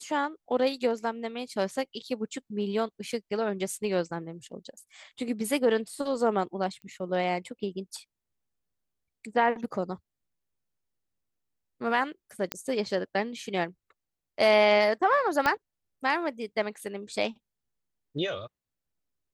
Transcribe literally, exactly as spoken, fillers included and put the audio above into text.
şu an orayı gözlemlemeye çalışsak iki buçuk milyon ışık yılı öncesini gözlemlemiş olacağız. Çünkü bize görüntüsü o zaman ulaşmış oluyor yani çok ilginç. Güzel bir konu. Ama ben kısacası yaşadıklarını düşünüyorum. Ee, tamam o zaman. Var mı di- demek istediğim bir şey? Yok.